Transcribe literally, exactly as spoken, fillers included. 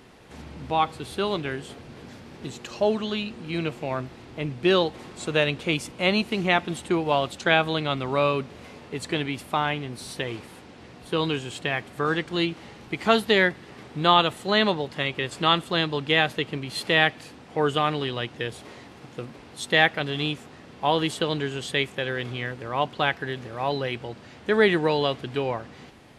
box of cylinders is totally uniform and built so that in case anything happens to it while it's traveling on the road, it's going to be fine and safe. Cylinders are stacked vertically. Because they're not a flammable tank and it's non-flammable gas, they can be stacked horizontally like this. With the stack underneath, all of these cylinders are safe that are in here. They're all placarded, they're all labeled. They're ready to roll out the door.